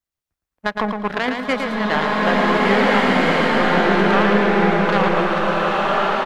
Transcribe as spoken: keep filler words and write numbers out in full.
La concurrència general de la